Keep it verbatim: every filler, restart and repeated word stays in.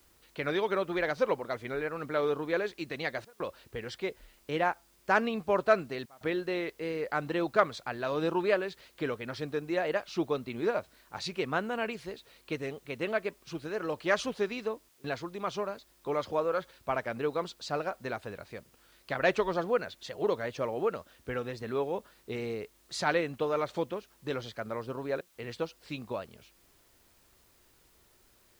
Que no digo que no tuviera que hacerlo, porque al final era un empleado de Rubiales y tenía que hacerlo, pero es que era tan importante el papel de eh, Andreu Camps al lado de Rubiales que lo que no se entendía era su continuidad. Así que manda narices que, ten, que tenga que suceder lo que ha sucedido en las últimas horas con las jugadoras para que Andreu Camps salga de la federación. ¿Que habrá hecho cosas buenas? Seguro que ha hecho algo bueno, pero desde luego eh, sale en todas las fotos de los escándalos de Rubiales en estos cinco años.